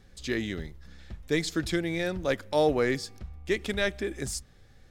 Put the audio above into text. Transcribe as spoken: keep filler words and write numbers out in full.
It's Jay Ewing. Thanks for tuning in. Like always, get connected and